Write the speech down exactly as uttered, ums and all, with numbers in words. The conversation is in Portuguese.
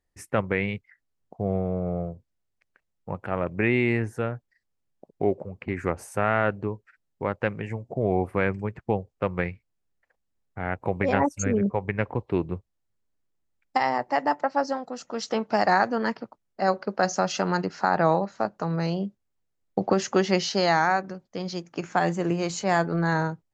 também com uma calabresa, ou com queijo assado, ou até mesmo com ovo. É muito bom também. A E combinação ele assim, combina com tudo. é, até dá para fazer um cuscuz temperado, né? Que é o que o pessoal chama de farofa também. O cuscuz recheado, tem gente que faz ele recheado na